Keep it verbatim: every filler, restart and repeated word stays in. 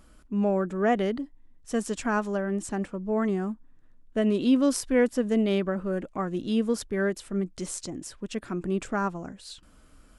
More dreaded, says the traveler in central Borneo, than the evil spirits of the neighborhood are the evil spirits from a distance which accompany travelers.